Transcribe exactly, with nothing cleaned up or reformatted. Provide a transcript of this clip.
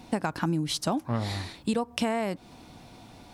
가 감이 오시죠? 어. 이렇게